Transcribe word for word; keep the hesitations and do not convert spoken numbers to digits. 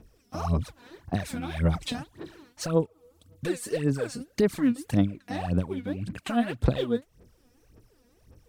of F N I Rapture. So this is a different thing uh, that we've been trying to play with